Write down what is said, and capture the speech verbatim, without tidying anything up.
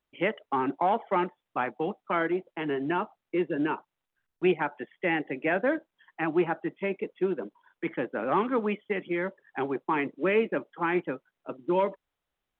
hit on all fronts by both parties, and enough is enough. We have to stand together and we have to take it to them, because the longer we sit here and we find ways of trying to absorb